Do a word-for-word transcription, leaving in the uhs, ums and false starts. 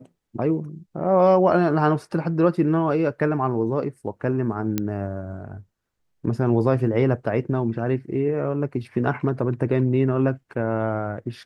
ايوه. آه وانا انا وصلت لحد دلوقتي ان هو ايه، اتكلم عن الوظائف واتكلم عن آه مثلا وظائف العيله بتاعتنا ومش عارف ايه. اقول لك اشفين احمد، طب انت جاي منين؟ اقول لك آه